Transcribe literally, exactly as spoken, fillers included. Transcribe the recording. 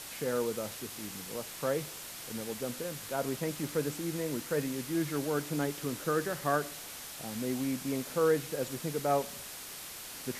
share with us this evening. Let's pray, and then we'll jump in. God, we thank you for this evening. We pray that you'd use your word tonight to encourage our hearts. Uh, may we be encouraged as we think about the